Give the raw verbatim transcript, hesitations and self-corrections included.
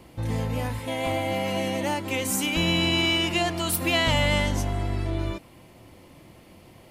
De viajera que sigue tus pies.